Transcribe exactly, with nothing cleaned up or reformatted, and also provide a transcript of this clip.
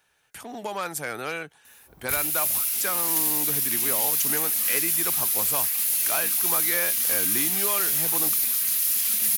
평범한 사연을 베란다 확장도 해드리고요. 조명은 엘이디로 바꿔서 깔끔하게 리뉴얼 해보는